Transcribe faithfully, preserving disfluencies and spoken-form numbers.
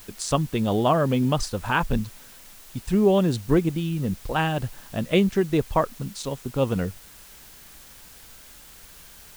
that something alarming must have happened. He threw on his brigandine and plaid, and entered the apartments of the governor.